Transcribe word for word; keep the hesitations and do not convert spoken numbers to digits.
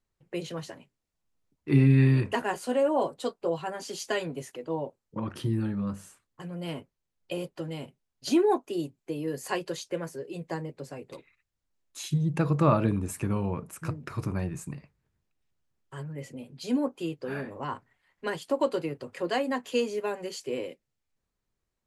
変しましたね。ええだからそれをちょっとお話ししたいんですけど、ー、あ、気になります。あのね、えーっとね、ジモティーっていうサイト知ってます？インターネットサイト。聞いたことはあるんですけど、使うん。ったことないですね。あのですね、ジモティーというはい。のは、まあ一言で言うと巨大な掲示板でして、